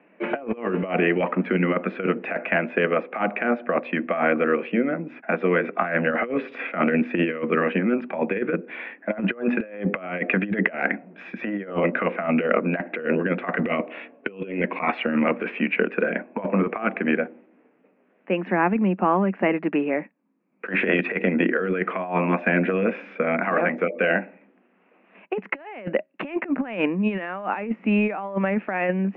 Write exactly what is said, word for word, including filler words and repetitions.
Hello, everybody. Welcome to a new episode of Tech Can Save Us podcast, brought to you by Literal Humans. As always, I am your host, founder and C E O of Literal Humans, Paul David, and I'm joined today by Kavita Ghai, C E O and co-founder of Nectar, and we're going to talk about building the classroom of the future today. Welcome to the pod, Kavita. Thanks for having me, Paul. Excited to be here. Appreciate you taking the early call in Los Angeles. Uh, how are things up there? It's good. Can't complain. You know, I see all of my friends